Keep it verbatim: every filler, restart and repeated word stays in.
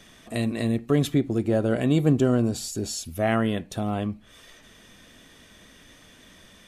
and and it brings people together. And even during this this variant time,